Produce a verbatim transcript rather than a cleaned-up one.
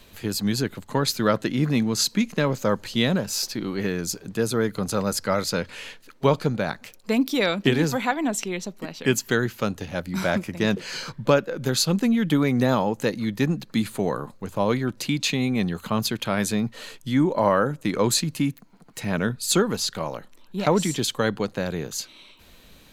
his music, of course, throughout the evening. We'll speak now with our pianist, who is Desiree Gonzalez Garza. Welcome back. Thank you. Thank it you is, for having us here. It's a pleasure. It's very fun to have you back again. You. But there's something you're doing now that you didn't before. With all your teaching and your concertizing, you are the O C T Tanner Service Scholar. Yes. How would you describe what that is?